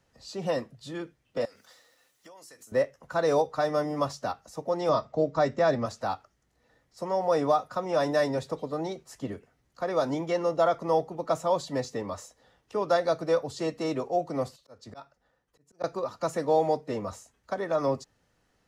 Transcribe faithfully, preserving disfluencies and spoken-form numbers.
詩編じゅっ編よん節で彼を垣間見ました。そこにはこう書いてありました。その思いは神はいないの一言に尽きる。彼は人間の堕落の奥深さを示しています。今日大学で教えている多くの人たちが哲学博士号を持っています。彼らのうち